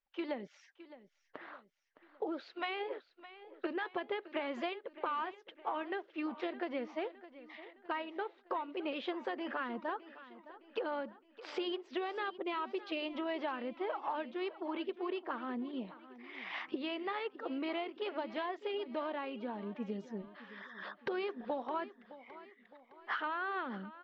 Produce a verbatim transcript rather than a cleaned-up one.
उसमें ना पता है प्रेजेंट पास्ट और ना फ्यूचर का जैसे काइंड ऑफ कॉम्बिनेशन सा दिखाया था। सीन्स जो है ना अपने आप ही चेंज हुए जा रहे थे और जो ये पूरी की पूरी कहानी है ये ना एक मिरर की वजह से ही दोहराई जा रही थी जैसे। तो ये बहुत हाँ